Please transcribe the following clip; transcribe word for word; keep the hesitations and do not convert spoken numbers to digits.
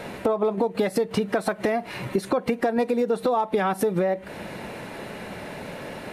Problem को कैसे ठीक कर सकते हैं। इसको ठीक करने के लिए दोस्तों आप यहाँ से बैक